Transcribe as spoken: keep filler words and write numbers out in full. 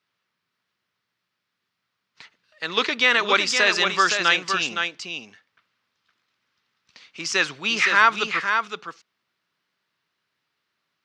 And look again at what he says in verse nineteen. He says, we have the